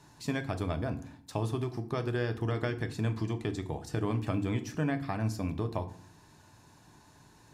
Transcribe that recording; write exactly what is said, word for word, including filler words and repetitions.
백신을 가져가면 저소득 국가들에 돌아갈 백신은 부족해지고 새로운 변종이 출현할 가능성도 더